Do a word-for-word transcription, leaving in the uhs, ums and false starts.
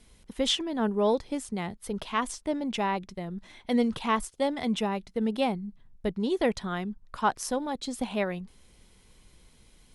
The fisherman unrolled his nets and cast them and dragged them, and then cast them and dragged them again, but neither time caught so much as a herring.